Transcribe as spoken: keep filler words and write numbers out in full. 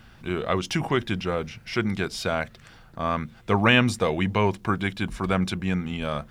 I was too quick to judge. Shouldn't get sacked. Um, the Rams, though, we both predicted for them to be in the uh,